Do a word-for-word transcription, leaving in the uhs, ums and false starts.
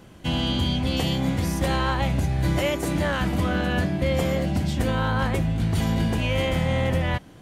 Besides, it's not worth it to try.